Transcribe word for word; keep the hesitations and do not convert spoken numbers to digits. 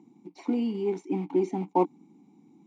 three years in prison for